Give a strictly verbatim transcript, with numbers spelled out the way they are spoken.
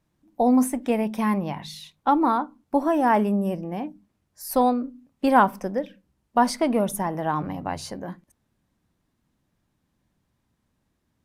olması gereken yer. Ama bu hayalin yerine son bir haftadır başka görseller almaya başladı.